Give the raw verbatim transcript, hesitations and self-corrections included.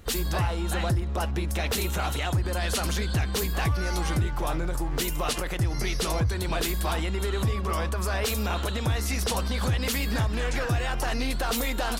Бит-два и завалить под бит как литфров. Я выбираю сам жить, так быть, так мне нужен ликван. И нахуй бит-два проходил брит, но это не молитва. Я не верю в них, бро, это взаимно. Поднимаюсь из-под, нихуя не видно. Мне говорят, они там и там.